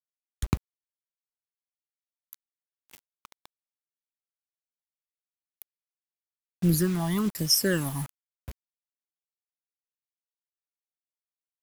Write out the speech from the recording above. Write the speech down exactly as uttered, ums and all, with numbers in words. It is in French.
Nous aimerions ta sœur.